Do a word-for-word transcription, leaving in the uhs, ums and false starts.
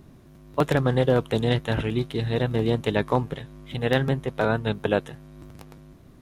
Otra manera de obtener estas reliquias era mediante la compra, generalmente pagando en plata.